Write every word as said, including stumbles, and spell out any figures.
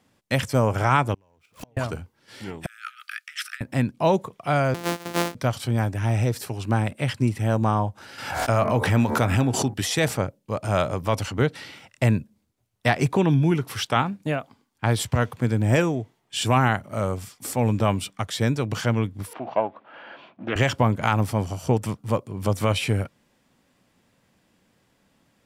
echt wel radeloos oogde. Ja. Ja. Uh, en, en ook uh, dacht van ja, hij heeft volgens mij echt niet helemaal, uh, ook helemaal kan helemaal goed beseffen uh, wat er gebeurt. En ja, ik kon hem moeilijk verstaan. Ja. Hij sprak met een heel zwaar uh, Volendams accent. Op een gegeven moment vroeg ook de rechtbank aan hem van, van God, wat, wat was je